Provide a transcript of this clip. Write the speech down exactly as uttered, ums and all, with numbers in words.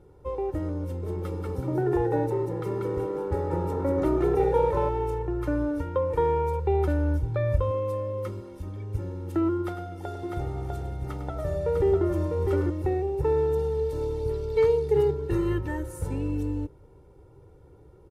Entre pedacinhos